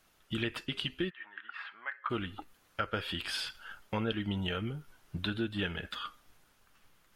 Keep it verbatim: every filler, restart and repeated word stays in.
Il est équipé d'une hélice McCauley à pas fixe, en aluminium, de de diamètre.